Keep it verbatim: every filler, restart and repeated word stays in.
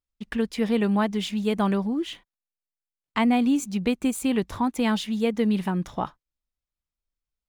Clôturer le mois de juillet dans le rouge? Analyse du B T C le trente et un juillet deux mille vingt-trois.